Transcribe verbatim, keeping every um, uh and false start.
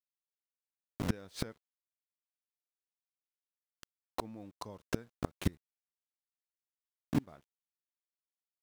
de hacer como un corte aquí. Vale.